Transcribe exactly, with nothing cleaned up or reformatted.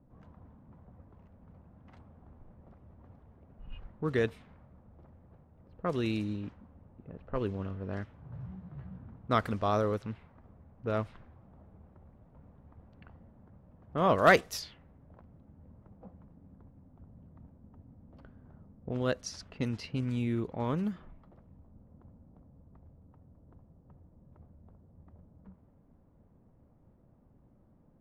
We're good. Probably... Yeah, there's probably one over there. Not gonna bother with them, though. Alright. Well, let's continue on.